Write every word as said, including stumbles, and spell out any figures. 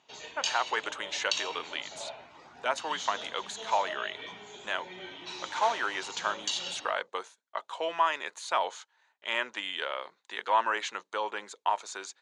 about halfway between Sheffield and Leeds. That's where we find the Oaks Colliery. Now, a colliery is a term used to describe both a coal mine itself and the, uh, the agglomeration of buildings, offices,